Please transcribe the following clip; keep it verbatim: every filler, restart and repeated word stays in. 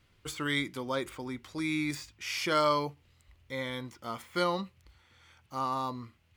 Three Delightfully Pleased show and uh, film. Um,